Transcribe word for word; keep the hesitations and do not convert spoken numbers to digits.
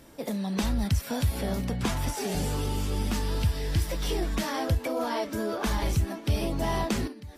In my mind, let's fulfill the prophecy. Who's the cute guy with the wide blue eyes and the big bad?